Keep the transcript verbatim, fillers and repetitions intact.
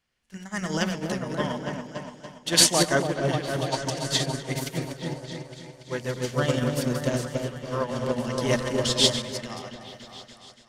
The nine eleven thing alone, just like I would have walked into a funeral where they were praying for the dead girl and going like, yeah, of course, she's God.